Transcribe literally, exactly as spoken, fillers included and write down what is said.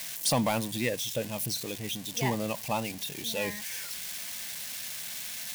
some brands obviously yeah just don't have physical locations at all, yeah. and they're not planning to. So. Yeah.